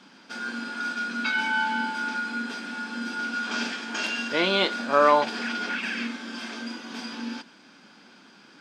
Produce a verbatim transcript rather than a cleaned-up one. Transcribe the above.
Dang it, Earl.